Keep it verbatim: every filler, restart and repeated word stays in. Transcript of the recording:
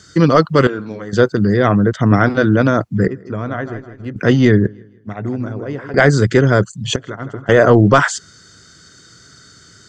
دي من أكبر المميزات اللي هي عملتها معانا، اللي أنا بقيت لو أنا عايز أجيب أي معلومة أو أي حاجة عايز أذاكرها بشكل عام في الحياة أو بحث